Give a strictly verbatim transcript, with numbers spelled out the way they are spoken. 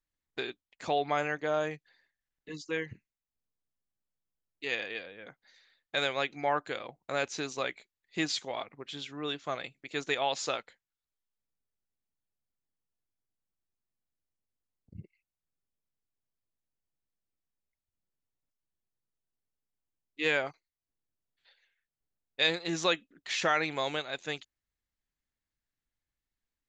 the coal miner guy is there. Yeah, yeah, yeah. And then like Marco, and that's his like his squad, which is really funny because they all suck. Yeah. And his like shining moment, I think